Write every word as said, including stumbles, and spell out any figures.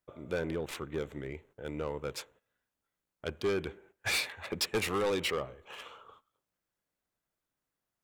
then you'll forgive me and know that I did, I did really try.